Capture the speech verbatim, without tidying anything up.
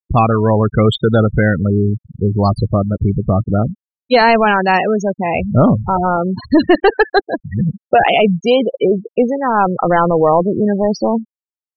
Potter roller coaster that apparently was lots of fun that people talk about. Yeah, I went on that. It was okay. Oh. Um, but I, I did. Is, isn't um Around the World at Universal?